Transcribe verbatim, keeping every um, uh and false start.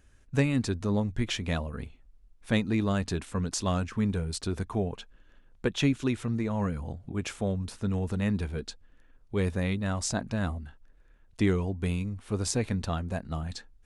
They entered the long picture gallery, faintly lighted from its large windows to the court, but chiefly from the oriel which formed the northern end of it, where they now sat down, the Earl being, for the second time that night,